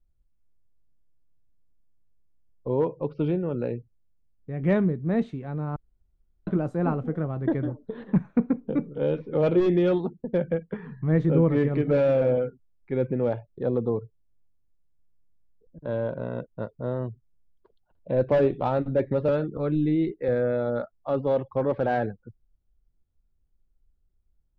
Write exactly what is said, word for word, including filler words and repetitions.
اوه، اكسجين ولا ايه؟ يا جامد ماشي. انا الاسئله على فكره بعد كده. ماشي، وريني يلا. ماشي دورك اوكي يلا. كده. كده اتنين واحد، يلا دور. آه آه آه آه. آه طيب، عندك مثلا قول لي آه أصغر قارة في العالم.